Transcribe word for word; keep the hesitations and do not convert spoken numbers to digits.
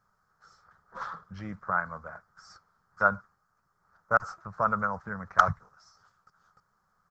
g prime of x. That, that's the fundamental theorem of calculus.